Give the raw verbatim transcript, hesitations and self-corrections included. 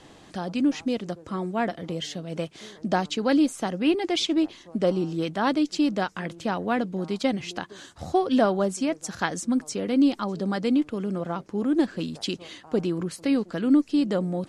تعدینو شمیر د پام وړ ډیر شوی دی. دا چې ولی سروې نه ده شوی دلیل یې دا دی چې د اړتیا وړ بودیجه نشته. خو له وضعیت څخه زموږ څېړنې او د مدني ټولنو راپورونه ښیي چې په دې وروستیو کلونو کې د موټر